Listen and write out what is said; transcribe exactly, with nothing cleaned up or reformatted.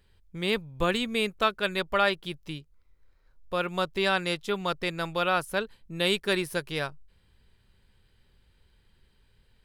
में बड़ी मेह्‌नता कन्नै पढ़ाई कीती पर मतेहानै च मते नंबर हासल नेईं करी सकेआ।